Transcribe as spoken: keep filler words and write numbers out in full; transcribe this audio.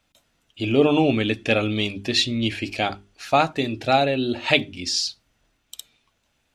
Il loro nome letteralmente significa "fate entrare l'Haggis".